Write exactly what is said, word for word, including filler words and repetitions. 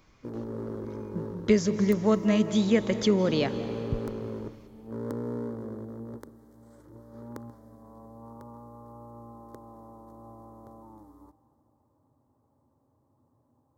Безуглеводная диета. Теория.